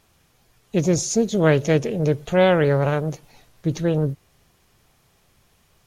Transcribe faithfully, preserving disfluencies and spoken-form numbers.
It is situated in the prairie land between